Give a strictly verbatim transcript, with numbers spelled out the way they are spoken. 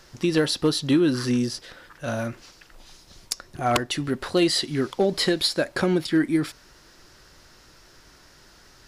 What these are supposed to do is these uh, are to replace your old tips that come with your ear.